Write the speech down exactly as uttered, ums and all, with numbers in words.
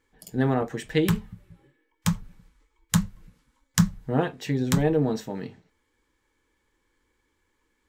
And then when I push P, right, chooses random ones for me.